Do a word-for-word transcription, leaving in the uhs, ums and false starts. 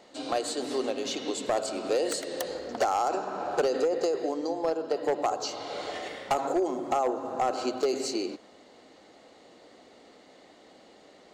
Mai sunt unele și cu spații verzi, dar prevede un număr de copaci. Acum au arhitecții